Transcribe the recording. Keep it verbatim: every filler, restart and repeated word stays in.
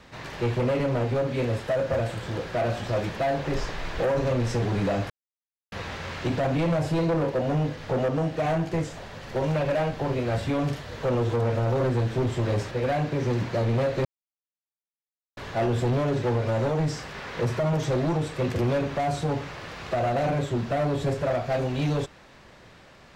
que genere mayor bienestar para sus, para sus habitantes, orden y seguridad. Y también haciéndolo como, como nunca antes, con una gran coordinación con los gobernadores del sur sureste, integrantes del gabinete. A los señores gobernadores, estamos seguros que el primer paso para dar resultados es trabajar unidos